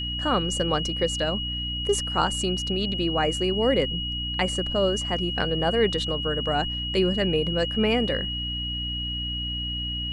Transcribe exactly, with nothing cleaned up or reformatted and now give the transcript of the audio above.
"Come," said Monte Cristo, "this cross seems to me to be wisely awarded. I suppose, had he found another additional vertebra, they would have made him a commander."